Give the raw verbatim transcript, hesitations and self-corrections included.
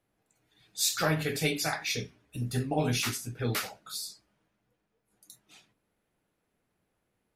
Stryker takes action and demolishes the pillbox.